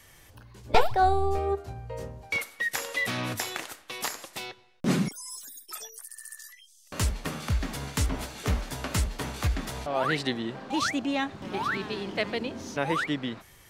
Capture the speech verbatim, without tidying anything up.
Let's go! Uh, H D B. H D B ah? H D B in Tampines? Nah, H D B.